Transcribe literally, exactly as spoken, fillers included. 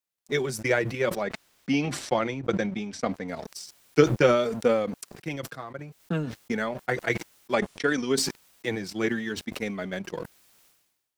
it was the idea of like being funny, but then being something else. The the the king of comedy, mm. you know. I, I like Jerry Lewis in his later years became my mentor.